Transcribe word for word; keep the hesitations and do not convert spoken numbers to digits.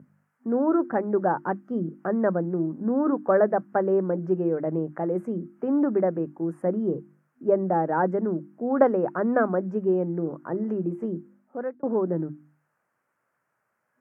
ನೂರು ಖಂಡುಗ ಅಕ್ಕಿ ಅನ್ನವನ್ನು ನೂರು ಕೊಳದಪ್ಪಲೆ ಮಜ್ಜಿಗೆಯೊಡನೆ ಕಲೆಸಿ ತಿಂದು ಬಿಡಬೇಕು ಸರಿಯೇ ಎಂದ ರಾಜನು ಕೂಡಲೇ ಅನ್ನ ಮಜ್ಜಿಗೆಯನ್ನು ಅಲ್ಲಿಡಿಸಿ ಹೊರಟು ಹೋದನು.